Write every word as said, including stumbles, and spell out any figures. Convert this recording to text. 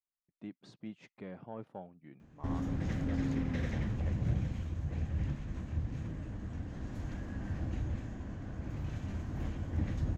DeepSpeech 嘅開放源碼引擎工程